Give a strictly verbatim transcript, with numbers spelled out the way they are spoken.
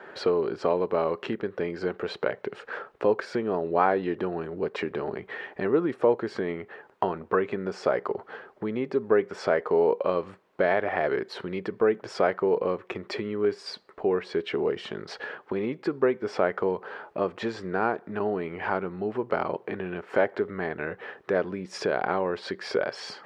So it's all about keeping things in perspective, focusing on why you're doing what you're doing, and really focusing on breaking the cycle. We need to break the cycle of bad habits. We need to break the cycle of continuous poor situations. We need to break the cycle of just not knowing how to move about in an effective manner that leads to our success.